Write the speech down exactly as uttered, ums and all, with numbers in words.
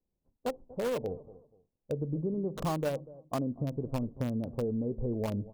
That's terrible. At the beginning of combat on Enchanted, opponent's turn, that player may pay one